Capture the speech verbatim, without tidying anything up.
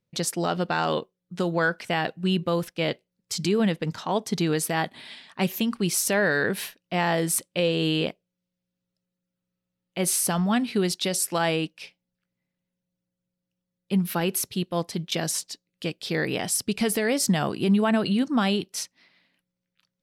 just love about the work that we both get to do and have been called to do is that I think we serve as a, as someone who is just like, invites people to just get curious, because there is no, and you want to, you might,